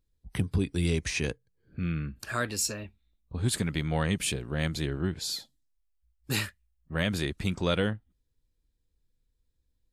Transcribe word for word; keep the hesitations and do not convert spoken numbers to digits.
completely apeshit? Hmm. Hard to say. Well, who's going to be more apeshit, Ramsey or Roos? Ramsey, pink letter.